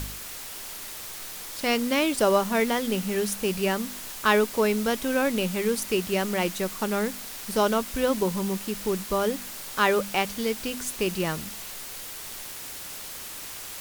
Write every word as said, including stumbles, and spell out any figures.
চেন্নাইৰ জৱাহৰলাল নেহৰু ষ্টেডিয়াম আৰু কোইম্বাটুৰৰ নেহৰু ষ্টেডিয়াম ৰাজ্যখনৰ জনপ্ৰিয় বহুমুখী ফুটবল আৰু এথলেটিকছ ষ্টেডিয়াম।